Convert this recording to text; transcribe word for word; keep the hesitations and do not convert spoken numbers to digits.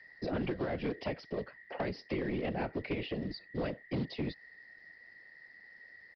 His undergraduate textbook, Price Theory and Applications, went into